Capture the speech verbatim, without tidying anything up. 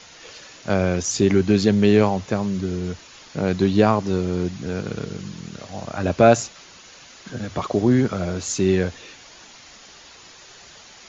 Euh, c'est le deuxième meilleur en termes de, euh, de yards euh, euh, à la passe euh, parcouru. Euh, c'est